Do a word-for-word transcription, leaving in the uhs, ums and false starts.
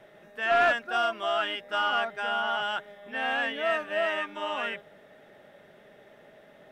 Tento moj taka, ne je ve moj